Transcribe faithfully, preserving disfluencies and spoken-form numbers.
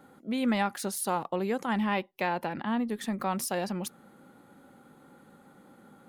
viime jaksossa oli jotain häikkää tämän äänityksen kanssa ja semmoista